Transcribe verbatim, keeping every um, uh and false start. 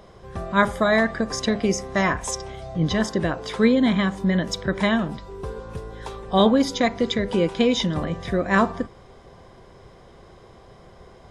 Our fryer cooks turkeys fast, in just about three and a half minutes per pound. Always check the turkey occasionally throughout the